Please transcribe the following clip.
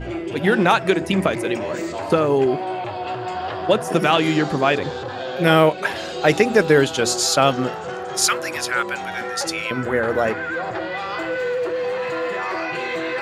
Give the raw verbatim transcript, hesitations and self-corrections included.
but you're not good at team fights anymore. So what's the value you're providing? No, I think that there's just some something has happened within this team where like